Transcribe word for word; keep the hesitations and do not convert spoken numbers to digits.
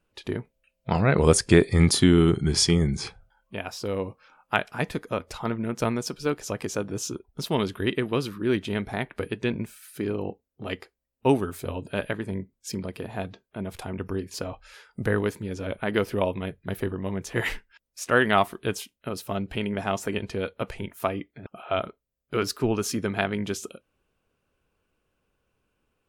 to do. All right. Well, let's get into the scenes. Yeah. So I, I took a ton of notes on this episode because, like I said, this this one was great. It was really jam-packed, but it didn't feel like overfilled. Everything seemed like it had enough time to breathe. So bear with me as I, I go through all of my, my favorite moments here. Starting off, it's it was fun painting the house. They get into a, a paint fight. Uh, it was cool to see them having just